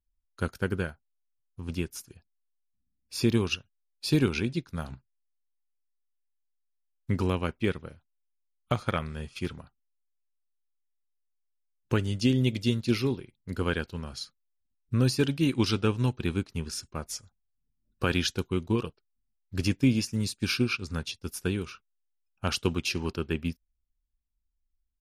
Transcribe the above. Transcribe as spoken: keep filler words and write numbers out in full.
как тогда, в детстве. Сережа, Сережа, иди к нам. Глава первая. Охранная фирма. Понедельник день тяжелый, говорят у нас. Но Сергей уже давно привык не высыпаться. Париж такой город, где ты, если не спешишь, значит отстаешь. А чтобы чего-то добиться.